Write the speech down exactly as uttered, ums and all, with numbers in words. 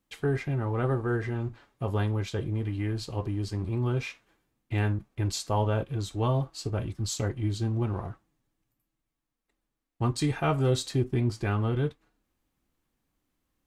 version or whatever version of language that you need to use. I'll be using English, and install that as well so that you can start using WinRAR. Once you have those two things downloaded,